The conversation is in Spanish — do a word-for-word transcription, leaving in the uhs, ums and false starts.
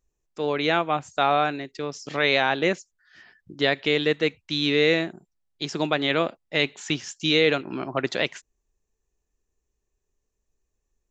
historia basada en hechos reales, ya que el detective y su compañero existieron, o mejor dicho,